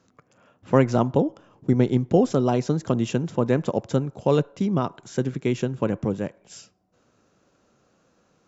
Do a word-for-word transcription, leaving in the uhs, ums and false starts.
For example, we may impose a licence condition for them to obtain Quality Mark certification for their projects